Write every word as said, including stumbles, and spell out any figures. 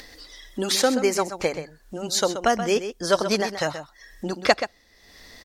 Nous sommes des antennes, nous ne sommes pas des ordinateurs. Nous captons